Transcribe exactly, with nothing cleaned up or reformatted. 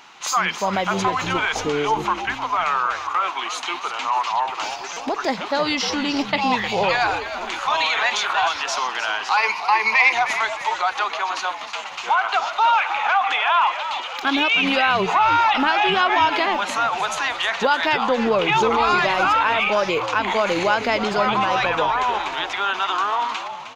for my video to look good. What the hell are you shooting at me for? Yeah, funny you mentioned that. Disorganized. I I may have oh God, don't kill myself. What the fuck? Help me out. I'm helping you out. I'm helping you out, Wildcat. What's the what's the objective? Wildcat, don't worry, don't worry, guys. I've got it. I've got it. Wildcat is on the mic. We have to go to another room.